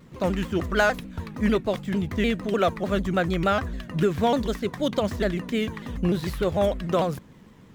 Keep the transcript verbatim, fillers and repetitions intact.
Tendu sur place, une opportunité pour la province du Maniema de vendre ses potentialités. Nous y serons dans